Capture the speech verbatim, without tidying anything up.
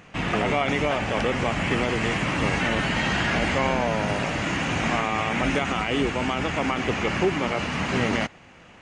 แล้วก็อันนี้ก็จอดรถก่อนทิ้งไว้ตรงนี้แล้วก็มันจะหายอยู่ประมาณสักประมาณเกือบเกือบทุ่มนะครับนี่ไง